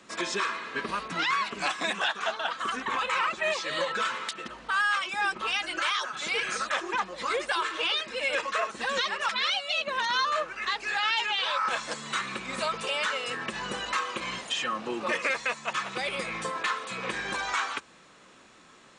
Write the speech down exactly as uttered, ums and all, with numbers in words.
Excusez, mais pas pour C'est pas grave, chez mon gars. Ah, you're on Camden now, bitch. You're on Camden. I'm driving, ho. I'm driving. You're on Camden. Je suis un beau gars. Right here.